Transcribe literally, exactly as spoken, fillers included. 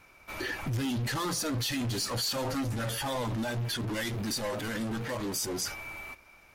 The constant changes of sultans that followed led to great disorder in the provinces.